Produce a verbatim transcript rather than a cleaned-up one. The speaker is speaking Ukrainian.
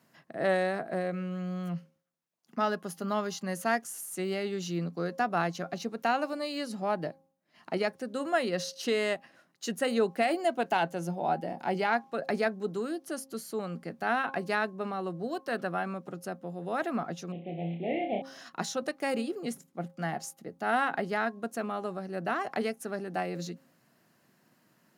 Е, ем, Мали постановочний секс з цією жінкою та бачив. А чи питали вони її згоди? А як ти думаєш, чи, чи це є окей не питати згоди? А як, а як будуються стосунки? Та? А як би мало бути? Давай ми про це поговоримо. А чому це важливо? А що таке рівність в партнерстві? Та? А як би це мало виглядати? А як це виглядає в житті?